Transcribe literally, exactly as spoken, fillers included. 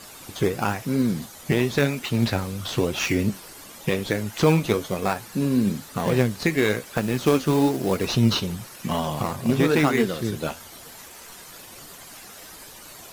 最爱。嗯，人生平常所寻，人生终究所赖。嗯，啊，我想这个很能说出我的心情。哦、啊，我觉得这个是的。